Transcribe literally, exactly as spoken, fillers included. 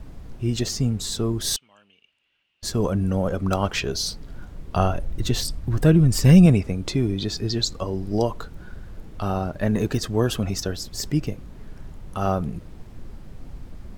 He just seems so smarmy, so annoy obnoxious. Uh, it just, without even saying anything too, it's just, it's just a look. Uh, and it gets worse when he starts speaking. Um,